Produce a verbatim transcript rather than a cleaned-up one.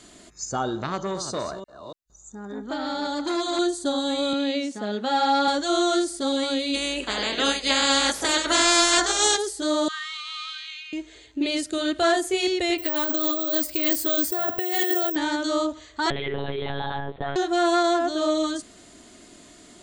Salvado soy. Salvado soy, salvado soy, aleluya, salvado soy. Mis culpas y pecados Jesús ha perdonado, aleluya, salvado soy.